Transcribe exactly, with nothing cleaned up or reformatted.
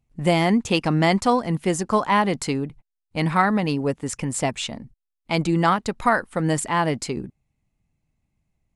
Then take a mental and physical attitude in harmony with this conception, and do not depart from this attitude.